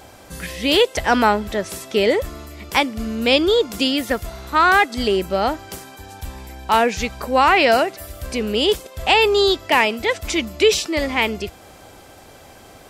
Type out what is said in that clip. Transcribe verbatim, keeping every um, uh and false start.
great amount of skill and many days of hard labor are required to make any kind of traditional handicraft.